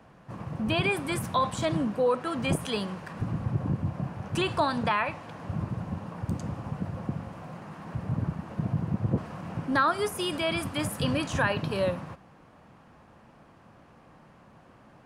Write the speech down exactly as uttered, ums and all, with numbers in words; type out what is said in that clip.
there is this option, go to this link. Click on that. Now you see there is this image right here.